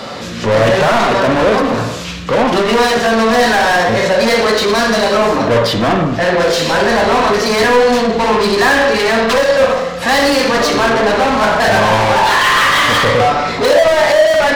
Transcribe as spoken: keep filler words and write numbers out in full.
Pues ahí está, estamos esto. ¿Cómo? ¿No vio esa novela que salía el Guachimán de la Loma? ¿Guachimán? El Guachimán de la Loma, que si era un como vigilante que habían puesto Feli el Guachimán de la Loma. No. Era, era